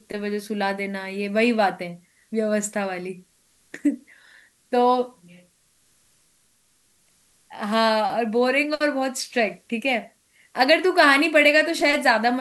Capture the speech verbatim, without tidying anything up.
इतने बजे सुला देना, ये वही बातें व्यवस्था वाली। तो हाँ, और बोरिंग और बहुत स्ट्रिक्ट। ठीक है, अगर तू कहानी पढ़ेगा तो शायद ज्यादा